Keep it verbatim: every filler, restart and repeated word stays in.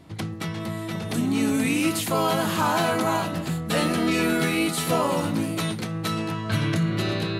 When you reach for the high rock, then you reach for me.